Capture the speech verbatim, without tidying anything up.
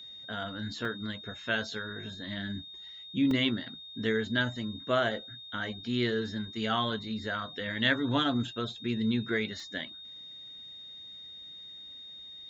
uh, and certainly professors and you name it. There is nothing but ideas and theologies out there, and every one of them is supposed to be the new greatest thing.